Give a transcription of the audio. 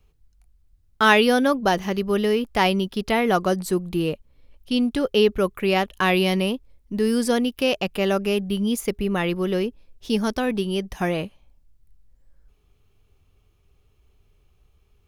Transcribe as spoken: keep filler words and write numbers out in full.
আৰিয়ানক বাধা দিবলৈ তাই নিকিতাৰ লগত যোগ দিয়ে, কিন্তু এই প্ৰক্ৰিয়াত আৰিয়ানে দুয়োজনীকে একেলগে ডিঙি চেপি মাৰিবলৈ সিহঁতৰ ডিঙিত ধৰে।